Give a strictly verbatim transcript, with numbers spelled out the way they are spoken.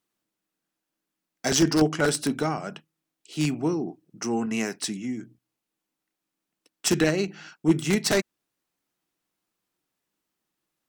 As you draw close to God, He will draw near to you. Today, would you take